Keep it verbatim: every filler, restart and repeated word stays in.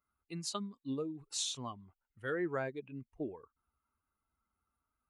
In some low slum, very ragged and poor,